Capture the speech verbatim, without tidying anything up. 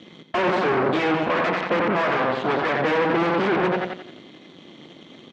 Also, due for expert models was availability of